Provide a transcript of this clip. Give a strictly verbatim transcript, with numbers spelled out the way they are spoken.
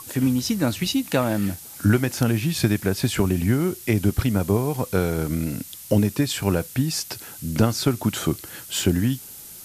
féminicide d'un suicide quand même. Le médecin légiste s'est déplacé sur les lieux et de prime abord, euh, on était sur la piste d'un seul coup de feu. Celui